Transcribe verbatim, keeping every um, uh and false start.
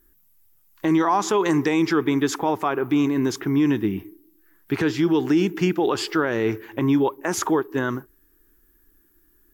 And you're also in danger of being disqualified of being in this community because you will lead people astray and you will escort them